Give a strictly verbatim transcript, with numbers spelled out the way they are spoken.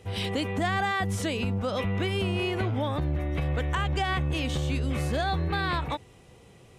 They thought I'd save or be the one, but I got issues of my own.